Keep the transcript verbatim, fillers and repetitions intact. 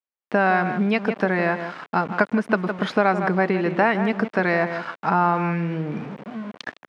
Это некоторые, как мы с тобой в прошлый раз говорили, да, некоторые